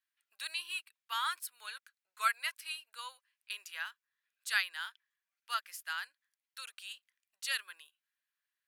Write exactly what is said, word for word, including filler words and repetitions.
دُنیاہٕکۍ پانٛژھ مُلک گۄڈنیتھٕے گوٚو انڈیا، چاینا، پاکستان، ترکی، جرمنی۔